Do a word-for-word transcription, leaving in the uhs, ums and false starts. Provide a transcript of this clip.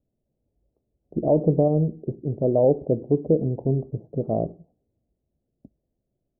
Die Autobahn ist im Verlauf der Brücke im Grundriss gerade.